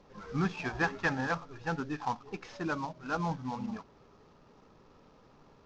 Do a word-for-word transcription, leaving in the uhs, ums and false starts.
Monsieur Vercamer vient de défendre excellemment l'amendement numéro